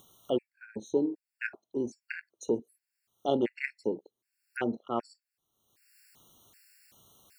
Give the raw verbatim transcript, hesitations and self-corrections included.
a person that is active, energetic, and has